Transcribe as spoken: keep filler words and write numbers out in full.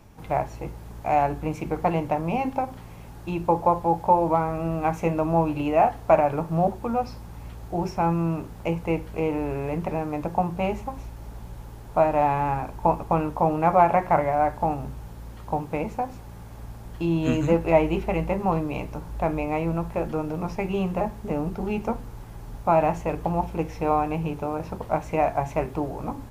clase. Al principio calentamiento y poco a poco van haciendo movilidad para los músculos. Usan este, el entrenamiento con pesas para, con, con, con una barra cargada con, con pesas y Ujú. de- hay diferentes movimientos. También hay uno que, donde uno se guinda de un tubito para hacer como flexiones y todo eso hacia, hacia el tubo, ¿no?